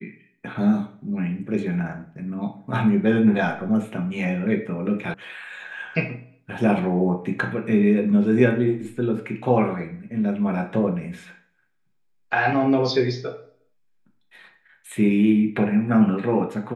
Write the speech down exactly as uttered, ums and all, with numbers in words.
Ajá, muy impresionante, ¿no? A mí me me da como hasta miedo de todo lo que hace la robótica. Eh, no sé si has visto los que corren en las maratones. Ah, no, no los he visto. Sí, ponen a unos robots a